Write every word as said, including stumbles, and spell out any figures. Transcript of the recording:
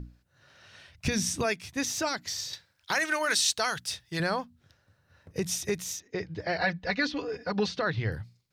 Because, like, this sucks. I don't even know where to start, you know? It's, it's, it, I, I guess we'll, we'll start here.